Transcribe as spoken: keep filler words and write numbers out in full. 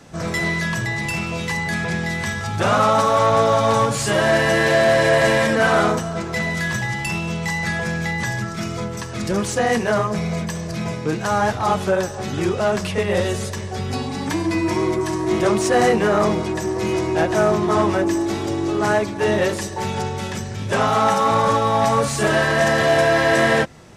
Don't say no. Don't say no when I offer you a kiss. Don't say no at a moment like this. Don't say